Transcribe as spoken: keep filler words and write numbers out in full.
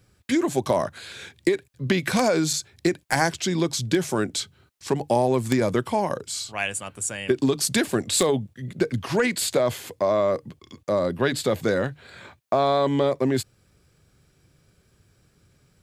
Beautiful car. It because it actually looks different from all of the other cars. Right, it's not the same. It looks different. So great stuff. Uh, uh, great stuff there. Um, let me.